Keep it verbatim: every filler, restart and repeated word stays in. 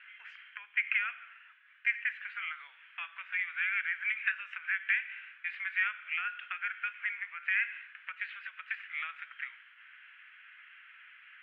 उस टॉपिक के आप तीस तीस क्वेश्चन लगाओ, आपका सही हो जाएगा। रीजनिंग ऐसा सब्जेक्ट है जिसमें से आप लास्ट अगर दस दिन भी बचे तो पच्चीस में से पच्चीस ला सकते हो।